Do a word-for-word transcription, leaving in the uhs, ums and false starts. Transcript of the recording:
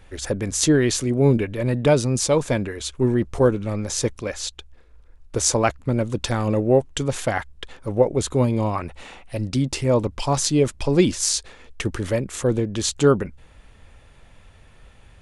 had been seriously wounded, and a dozen Southenders were reported on the sick list. The selectmen of the town awoke to the fact of what was going on, and detailed a posse of police to prevent further disturbance.